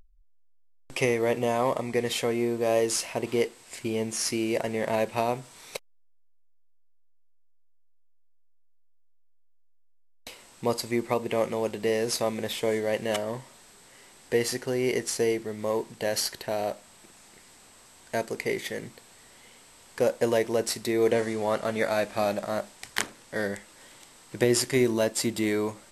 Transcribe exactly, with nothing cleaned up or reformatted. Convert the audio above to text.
Okay, right now I'm going to show you guys how to get V N C on your iPod. Most of you probably don't know what it is, so I'm going to show you right now. Basically, it's a remote desktop application. It like lets you do whatever you want on your iPod, uh, or it basically lets you do